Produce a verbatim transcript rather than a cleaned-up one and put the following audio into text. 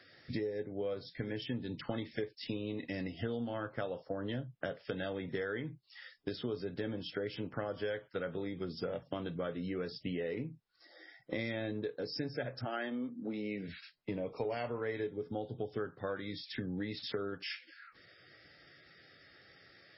did was commissioned in twenty fifteen in Hillmar, California at Finelli Dairy. This was a demonstration project that I believe was uh, funded by the U S D A. And uh, since that time, we've, you know, collaborated with multiple third parties to research